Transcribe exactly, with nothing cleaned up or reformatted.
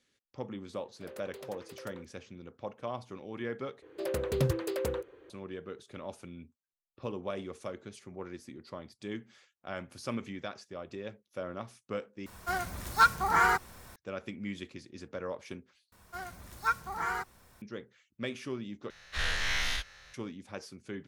probably results in a better quality training session than a podcast or an audiobook. And audiobooks can often pull away your focus from what it is that you're trying to do. Um, for some of you, that's the idea. Fair enough. But the then I think music is, is a better option. Drink. Make sure that you've got sure that you've had some food.